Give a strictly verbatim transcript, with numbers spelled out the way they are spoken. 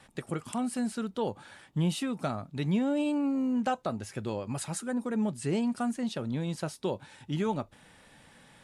でこれ感染するとにしゅうかんで入院だったんですけど、さすがにこれもう全員感染者を入院さすと医療が